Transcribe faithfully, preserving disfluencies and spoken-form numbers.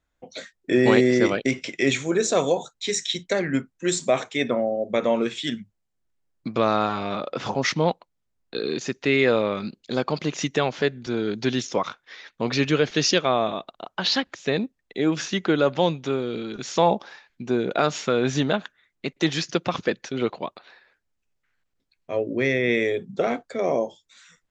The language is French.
Oui, c'est Et, vrai. et, et je voulais savoir qu'est-ce qui t'a le plus marqué dans, bah, dans le film. Bah, franchement, euh, c'était euh, la complexité en fait de, de l'histoire. Donc j'ai dû réfléchir à, à chaque scène et aussi que la bande de son de Hans Zimmer était juste parfaite, je crois. Ah ouais, d'accord.